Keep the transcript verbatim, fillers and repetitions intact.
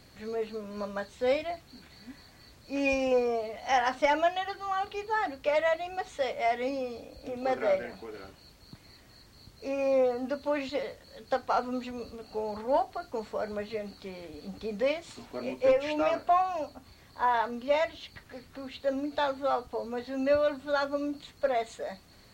os meus mamaceiras. Uhum. E era assim a maneira de um alquivar, o que era era em, mace... era em... em madeira. Quadrado, quadrado. E depois tapávamos com roupa, conforme a gente entendesse. Conforme o e, o meu pão, há mulheres que, que custam muito a levar o pão, mas o meu eu levava muito depressa.